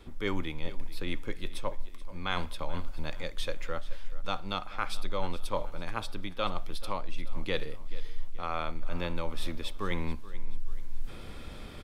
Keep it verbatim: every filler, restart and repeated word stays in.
building it, so you put your top mount on and et cetera, that nut has to go on the top, and it has to be done up as tight as you can get it. Um, and then obviously the spring